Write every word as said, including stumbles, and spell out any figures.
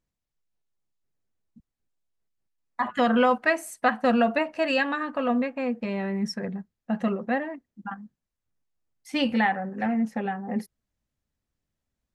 Pastor López, Pastor López quería más a Colombia que, que a Venezuela. Pastor López era venezolano. Sí, claro, él era venezolano. Él